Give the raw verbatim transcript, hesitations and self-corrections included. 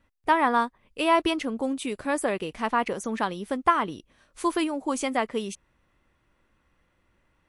当然了 ，A I 编程工具 Cursor 给开发者送上了一份大礼，付费用户现在可以